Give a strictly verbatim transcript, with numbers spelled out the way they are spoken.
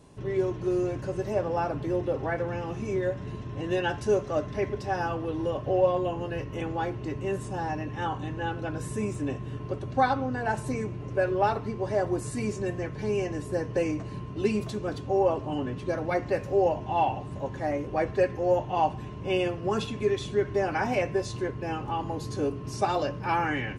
real good because it had a lot of buildup right around here. And then I took a paper towel with a little oil on it and wiped it inside and out, and now I'm going to season it. But the problem that I see that a lot of people have with seasoning their pan is that they leave too much oil on it. You got to wipe that oil off, okay? Wipe that oil off. And once you get it stripped down, I had this stripped down almost to solid iron.